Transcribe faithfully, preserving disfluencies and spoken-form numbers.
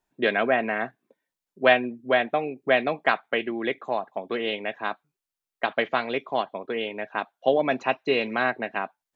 เดี๋ยวนะแวนนะแวนแวนต้องแวนต้องกลับไปดูเรคคอร์ดของตัวเองนะครับกลับไปฟังเรคคอร์ดของตัวเองนะครับเพราะว่ามันชัดเจนมากนะครับ